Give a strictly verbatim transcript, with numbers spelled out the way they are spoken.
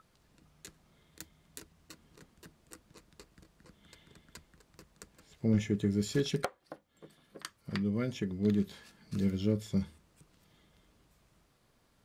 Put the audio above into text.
С помощью этих засечек одуванчик будет держаться